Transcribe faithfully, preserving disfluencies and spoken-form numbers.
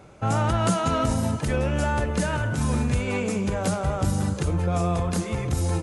Jelajah dunia, engkau di